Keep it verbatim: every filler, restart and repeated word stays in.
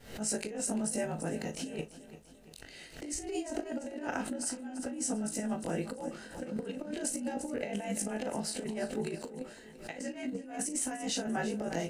नसकेर समस्यामा परेका थिए। त्यसरी यात्रा गरेर आफ्नो श्रीमान पनि समस्यामा परेको र भोलिपल्ट सिङ्गापुर एयरलाइन्सबाट अस्ट्रेलिया पुगेको एडिलेड निवासी साया शर्माले बताए।